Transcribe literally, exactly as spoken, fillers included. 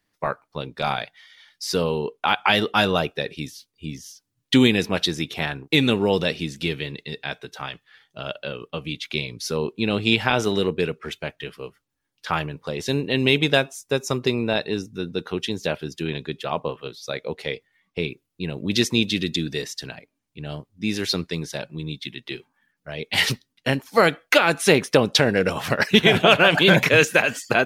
spark plug guy. So I, I, I like that he's he's doing as much as he can in the role that he's given at the time uh, of, of each game. So, you know, he has a little bit of perspective of time and place. And and maybe that's that's something that is the, the coaching staff is doing a good job of. It's like, okay, hey, you know, we just need you to do this tonight. You know, these are some things that we need you to do, right? And, and for God's sakes, don't turn it over. You know what I mean? Because that's that's